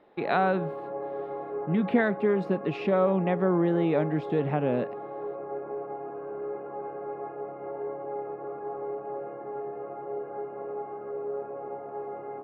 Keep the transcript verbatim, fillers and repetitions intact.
of new characters that the show never really understood how to